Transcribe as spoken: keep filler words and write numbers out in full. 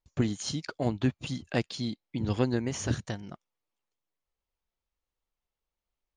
politiques ont depuis acquis une renommée certaine.